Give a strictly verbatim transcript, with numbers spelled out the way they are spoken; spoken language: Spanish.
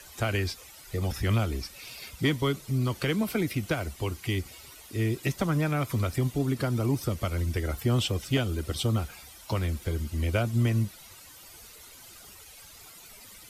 malestares emocionales. Bien, pues nos queremos felicitar porque eh, esta mañana la Fundación Pública Andaluza para la Integración Social de Personas con Enfermedad Mental